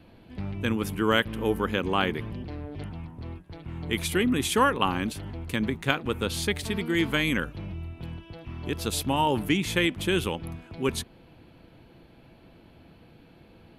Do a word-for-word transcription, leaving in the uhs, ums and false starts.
than with direct overhead lighting. Extremely short lines can be cut with a sixty degree veiner. It's a small V-shaped chisel which